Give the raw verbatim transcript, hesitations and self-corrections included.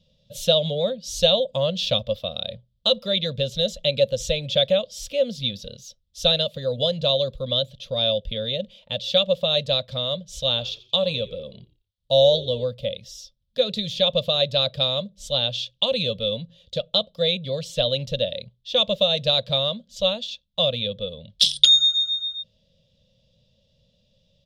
Sell more, sell on Shopify. Upgrade your business and get the same checkout Skims uses. Sign up for your one dollar per month trial period at shopify.com slash audioboom. All lowercase. Go to shopify.com slash audioboom to upgrade your selling today. Shopify.com slash audioboom.